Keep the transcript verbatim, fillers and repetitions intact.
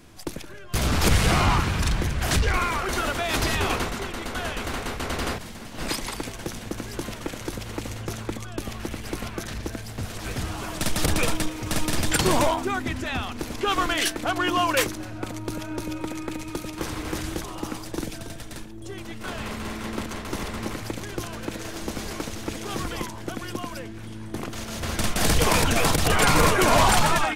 Target down! Cover me! I'm reloading! Changing mag! Reloading! Cover me! I'm reloading! Enemy